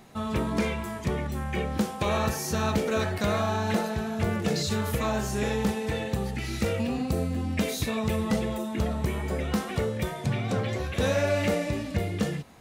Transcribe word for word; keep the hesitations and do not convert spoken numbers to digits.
Passa pra cá, deixa eu fazer um som.